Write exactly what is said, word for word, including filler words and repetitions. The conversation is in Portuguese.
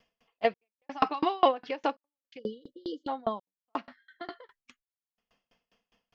É porque eu só como aqui eu só como filé e salmão.